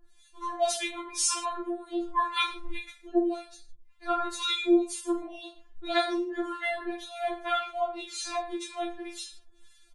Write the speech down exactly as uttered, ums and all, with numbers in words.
Unless we could be someone who will for nothing make the light. And I will tell you it's for me, but I will never marry until I have found one exactly to my face.